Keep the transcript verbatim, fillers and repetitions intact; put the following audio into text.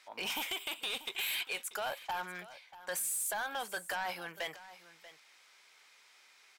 It's got um the son of the guy who invented